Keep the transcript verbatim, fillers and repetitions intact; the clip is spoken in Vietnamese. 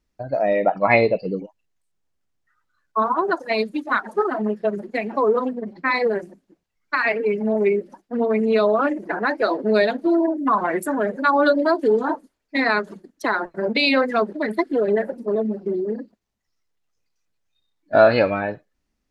Dạo này bạn có hay tập thể dục không? Có đợt này thi thoảng rất là mình cần đánh cầu lông một hai lần. Tại thì ngồi ngồi nhiều á, cảm giác kiểu người nó cứ mỏi xong rồi đau lưng các thứ á, nên là chả muốn đi đâu, nhưng mà cũng phải xách người ra tận cầu lông một tí. Ờ, hiểu mà.